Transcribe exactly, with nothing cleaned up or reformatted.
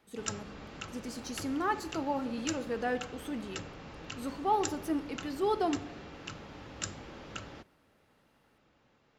З дві тисячі сімнадцятого її розглядають у суді. Зухвало за цим епізодом